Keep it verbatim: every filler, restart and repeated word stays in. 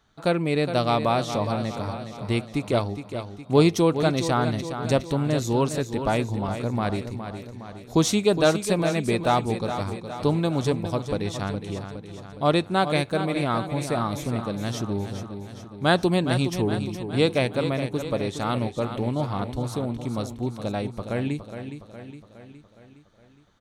کر میرے دغاباز شوہر نے کہا، دیکھتی کیا ہو، وہی چوٹ کا نشان ہے جب تم نے زور سے تپائی گھما کر ماری تھی۔ خوشی کے درد سے میں نے بےتاب ہو کر کہا، تم نے مجھے بہت پریشان کیا، اور اتنا کہہ کر میری آنکھوں سے آنسو نکلنا شروع ہو گئے۔ میں تمہیں نہیں چھوڑوں گی، یہ کہہ کر میں نے کچھ پریشان ہو کر دونوں ہاتھوں سے ان کی مضبوط کلائی پکڑ لی